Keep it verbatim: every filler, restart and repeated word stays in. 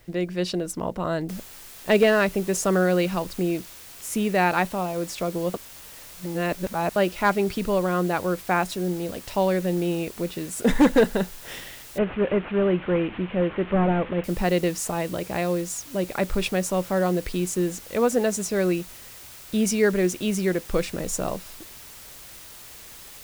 Big fish in a small pond. Again, I think this summer really helped me see that I thought I would struggle with. And that, that like having people around that were faster than me, like taller than me, which is it's it's really great because it brought out my competitive side. Like I always like I push myself harder on the pieces. It wasn't necessarily easier, but it was easier to push myself.